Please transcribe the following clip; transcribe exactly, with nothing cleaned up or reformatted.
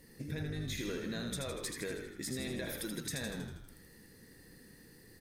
The peninsula in Antarctica is named after the town.